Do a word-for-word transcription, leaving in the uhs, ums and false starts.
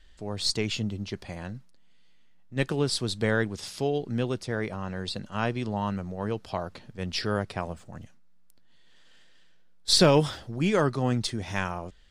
force stationed in Japan. Nicholas was buried with full military honors in Ivy Lawn Memorial Park, Ventura, California. So we are going to have